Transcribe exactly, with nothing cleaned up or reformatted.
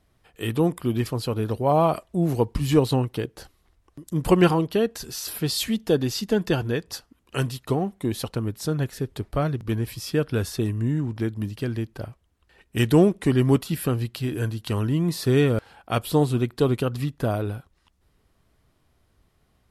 Et donc le défenseur des droits ouvre plusieurs enquêtes. Une première enquête fait suite à des sites internet indiquant que certains médecins n'acceptent pas les bénéficiaires de la C M U ou de l'aide médicale d'État. Et donc les motifs indiqués, indiqués en ligne, c'est euh, absence de lecteur de carte vitale,